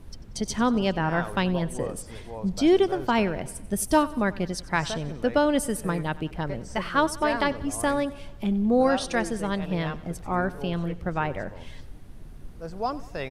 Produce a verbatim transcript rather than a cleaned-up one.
to tell me about our finances. Due to the virus, the stock market is crashing, the bonuses might not be coming, the house might not be selling, and more stress is on him as our family provider. There's one thing